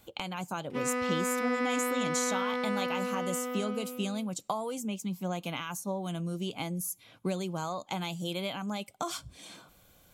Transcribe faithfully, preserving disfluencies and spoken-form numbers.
and I thought it was paced really nicely and shot. And like, I had this feel good feeling, which always makes me feel like an asshole when a movie ends really well. And I hated it. I'm like, oh,